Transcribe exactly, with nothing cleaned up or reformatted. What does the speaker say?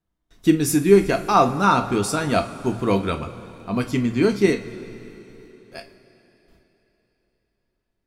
Kimisi diyor ki al ne yapıyorsan yap bu programı. Ama kimi diyor ki